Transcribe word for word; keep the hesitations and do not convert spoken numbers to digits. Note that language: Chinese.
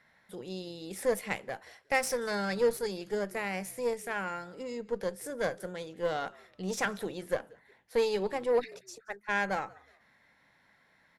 主义色彩的，但是呢，又是一个在事业上郁郁不得志的这么一个理想主义者，所以我感觉我还挺喜欢他的。